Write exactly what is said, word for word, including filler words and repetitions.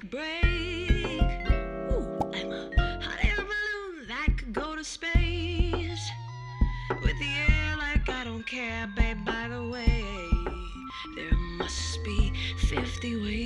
break. Ooh, I'm a hot air balloon that could go to space with the air like I don't care, babe. By the way, there must be fifty ways.